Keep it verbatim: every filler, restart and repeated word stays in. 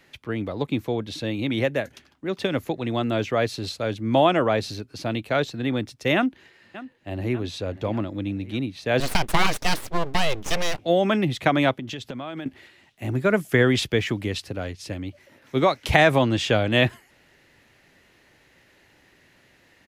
spring, but looking forward to seeing him. He had that real turn of foot when he won those races, those minor races at the Sunny Coast, and then he went to town, and he was uh, dominant winning the Guineas. So, Orman, who's coming up in just a moment, and we've got a very special guest today, Sammy. We've got Cav on the show now.